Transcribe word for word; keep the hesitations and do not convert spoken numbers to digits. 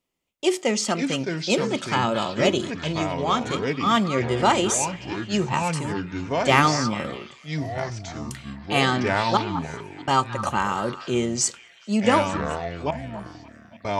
If there's something, if there's in, something the cloud already, the cloud and you want already, it on your device, you have to device, download. You have to and download. About the cloud is you don't.